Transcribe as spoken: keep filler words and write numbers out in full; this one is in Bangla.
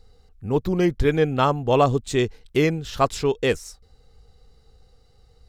নতুন এই ট্রেনের নাম বলা হচ্ছে এন সাতশো এস